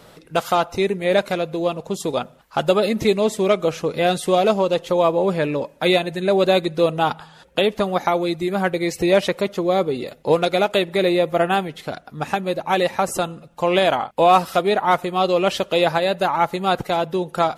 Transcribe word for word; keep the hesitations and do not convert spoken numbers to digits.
dhakhaatiir meelo kala duwan ku sugan. haddaba intii noo suura gasho ee aan su'aalahooda jawaabo u helo ayaan idinla wadaagi doonaa. qaybtan waxaa weydiimaha dhagaystayaasha ka jawaabaya oo nagala qaybgelaya barnaamijka Maxamed Cali Xasan Kolera oo ah khabiir caafimaad oo la shaqeeya hay'adda caafimaadka adduunka